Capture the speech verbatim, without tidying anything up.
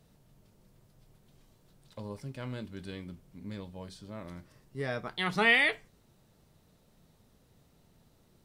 Although I think I'm meant to be doing the male voices, aren't I? Yeah, but you know what I'm saying?